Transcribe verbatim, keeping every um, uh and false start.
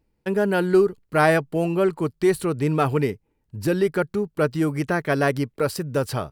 सिङ्गनल्लुर प्रायः पोङ्गलको तेस्रो दिनमा हुने जल्लिकट्टू प्रतियोगिताका लागि प्रसिद्ध छ।